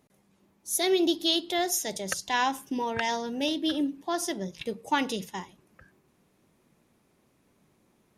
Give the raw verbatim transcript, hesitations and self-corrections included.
Some indicators, such as staff morale, may be impossible to quantify.